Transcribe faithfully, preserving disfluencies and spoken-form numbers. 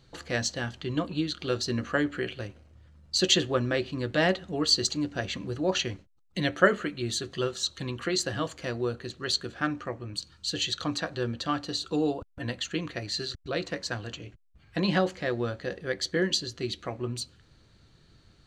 Healthcare staff do not use gloves inappropriately, such as when making a bed or assisting a patient with washing. Inappropriate use of gloves can increase the healthcare worker's risk of hand problems, such as contact dermatitis or, in extreme cases, latex allergy. Any healthcare worker who experiences these problems